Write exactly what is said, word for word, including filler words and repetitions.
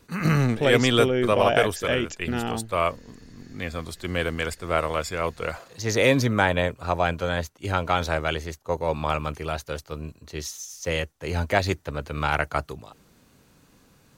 ja millä tavalla perustelee, että ihmiset no. ostaa niin sanotusti meidän mielestä vääränlaisia autoja? Siis ensimmäinen havainto näistä ihan kansainvälisistä koko maailman tilastoista on siis se, että ihan käsittämätön määrä katumaa.